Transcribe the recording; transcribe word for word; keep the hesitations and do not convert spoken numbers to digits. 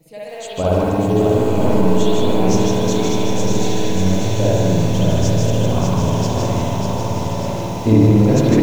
In